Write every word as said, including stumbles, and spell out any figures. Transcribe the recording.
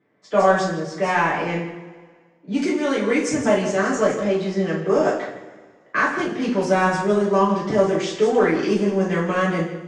stars in the sky. And you can really read somebody's eyes like pages in a book. I think people's eyes really long to tell their story, even when they're minding